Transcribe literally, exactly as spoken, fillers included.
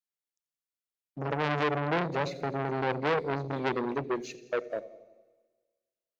Барган жеримде жаш фермерлерге өз билгенимди бөлүшүп кайтам.